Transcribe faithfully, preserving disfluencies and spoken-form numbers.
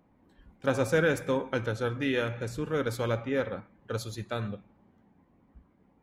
Tras hacer esto, al tercer día Jesús regresó á la tierra, resucitando.